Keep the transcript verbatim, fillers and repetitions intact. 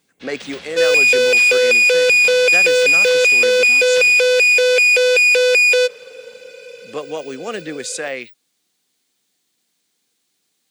make you ineligible for anything. That is not the story of the gospel. But what we want to do is say,